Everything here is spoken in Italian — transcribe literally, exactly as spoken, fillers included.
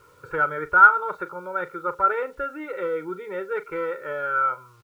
se la meritavano, secondo me, chiusa parentesi, e l'Udinese che eh,